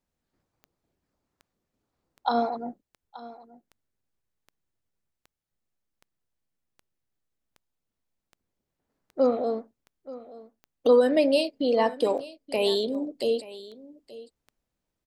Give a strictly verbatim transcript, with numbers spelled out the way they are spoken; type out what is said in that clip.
ờ ờ ừ ừ ừ ừ. Đối với mình ấy thì là kiểu cái cái